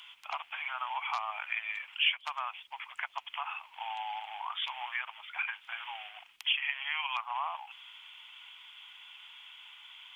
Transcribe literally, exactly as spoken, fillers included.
ardaygana waxa shaqadaas qofka ka qabta oo asagoo yar maskaxdiisa inuu jiheeyo la rabaa